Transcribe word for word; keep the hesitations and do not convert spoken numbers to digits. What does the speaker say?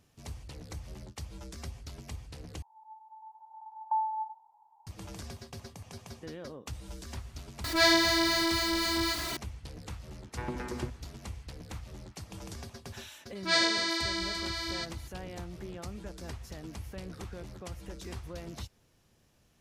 Yo. In the sense I am beyond the patent, things look across the chip wench.